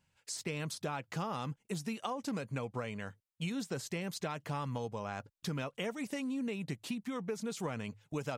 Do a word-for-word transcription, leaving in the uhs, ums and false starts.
Stamps dot com is the ultimate no-brainer. Use the Stamps dot com mobile app to mail everything you need to keep your business running without